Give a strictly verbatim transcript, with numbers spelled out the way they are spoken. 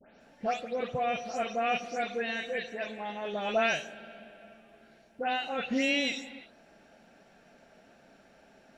सतगुर पास अरदास करते हैं कि चरमाना लाला ता अखी